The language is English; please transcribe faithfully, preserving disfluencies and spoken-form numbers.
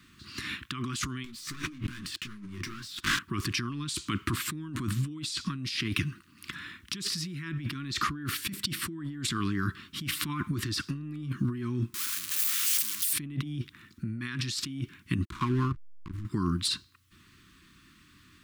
Douglas remained slightly bent during the address, wrote the journalist, but performed with voice unshaken. Just as he had begun his career fifty-four years earlier, he fought with his only real infinity, majesty, and power of words.